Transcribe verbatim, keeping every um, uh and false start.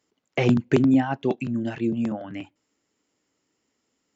È impegnato in una riunione.